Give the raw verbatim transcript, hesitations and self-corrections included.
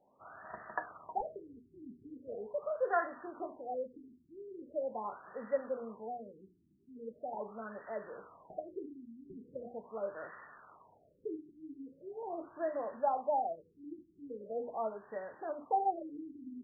Because there's already two personalities you really care about is them getting blamed on the sides and on the edges. That can be really simple flavor. Oh, sprinkle, that guy. Those are the chairs. So,